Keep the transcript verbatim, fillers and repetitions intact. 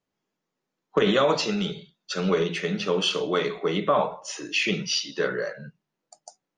会邀请你成为全球首位回报此讯息的人。